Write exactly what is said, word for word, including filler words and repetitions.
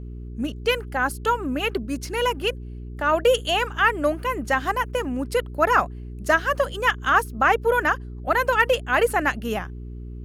ᱢᱤᱫᱴᱟᱝ custom made ᱵᱤᱪᱷᱱᱟᱹ ᱞᱟᱹᱜᱤᱫ ᱠᱟᱹᱣᱰᱤ ᱮᱢ ᱟᱨ ᱱᱚᱝᱠᱟᱱ ᱡᱟᱦᱟᱱᱟᱜ ᱛᱮ ᱢᱩᱪᱟᱹᱫ ᱠᱚᱨᱟᱣ ᱡᱟᱦᱟᱸ ᱫᱚ ᱤᱧᱟᱹᱜ ᱟᱸᱥ ᱵᱟᱭ ᱯᱩᱨᱩᱱᱟ ᱚᱱᱟ ᱫᱚ ᱟᱹᱰᱤ ᱟᱹᱲᱤᱥ ᱟᱱᱟᱜ ᱜᱮᱭᱟ ᱾